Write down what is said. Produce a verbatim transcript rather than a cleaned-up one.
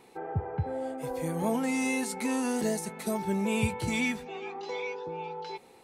If you're only as good as the company keep,